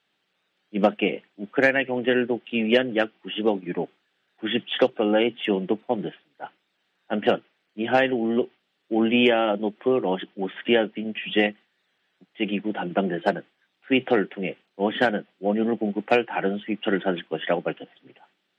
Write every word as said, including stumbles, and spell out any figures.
이 밖에 우크라이나 경제를 돕기 위한 약 구십억 유로, 구십칠억 달러의 지원도 포함됐습니다. 한편 미하일 올리야노프 러시, 오스트리아 빈 주재 국제기구 담당 대사는 트위터를 통해 러시아는 원유를 공급할 다른 수입처를 찾을 것이라고 밝혔습니다.